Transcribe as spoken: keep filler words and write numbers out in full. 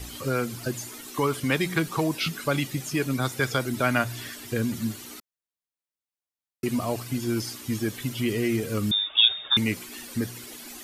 äh, als Golf Medical Coach qualifiziert und hast deshalb in deiner ähm, eben auch dieses diese P G A ähm, mit